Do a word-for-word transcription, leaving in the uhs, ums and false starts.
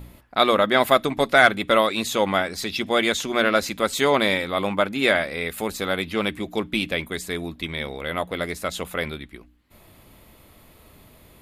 Allora, abbiamo fatto un po' tardi, però insomma, se ci puoi riassumere la situazione, la Lombardia è forse la regione più colpita in queste ultime ore, no? Quella che sta soffrendo di più.